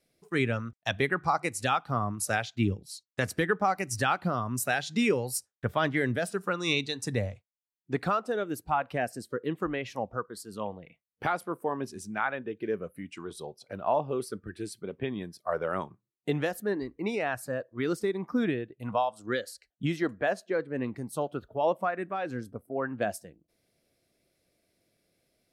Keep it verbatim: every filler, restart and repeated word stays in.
freedom at biggerpockets.com slash deals. That's biggerpockets.com slash deals to find your investor-friendly agent today. The content of this podcast is for informational purposes only. Past performance is not indicative of future results, and all host and participant opinions are their own. Investment in any asset, real estate included, involves risk. Use your best judgment and consult with qualified advisors before investing.